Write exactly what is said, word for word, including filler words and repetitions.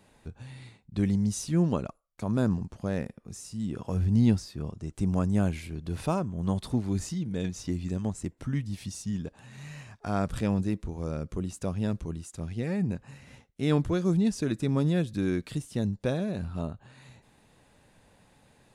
de l'émission. Voilà. Quand même, on pourrait aussi revenir sur des témoignages de femmes. On en trouve aussi, même si évidemment c'est plus difficile à appréhender pour, pour l'historien, pour l'historienne. Et on pourrait revenir sur le témoignage de Christiane Père,